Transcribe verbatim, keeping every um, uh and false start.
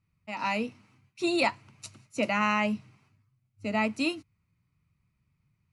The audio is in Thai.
แต่ไอ้พี่อะเสียดายเสียดายจริง